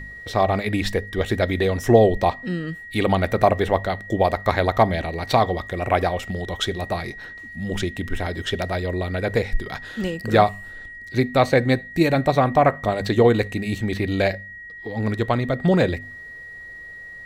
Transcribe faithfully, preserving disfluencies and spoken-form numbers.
saadaan edistettyä sitä videon flowta mm. ilman, että tarvitsisi vaikka kuvata kahdella kameralla, että saako vaikka olla rajausmuutoksilla tai musiikkipysäytyksillä tai jollain näitä tehtyä. Niin, ja sitten taas se, että minä tiedän tasan tarkkaan, että se joillekin ihmisille, onko nyt jopa niin päin, että monelle